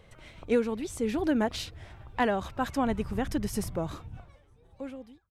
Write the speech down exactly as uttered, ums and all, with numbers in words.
Et aujourd'hui, c'est jour de match. Alors, partons à la découverte de ce sport. Aujourd'hui...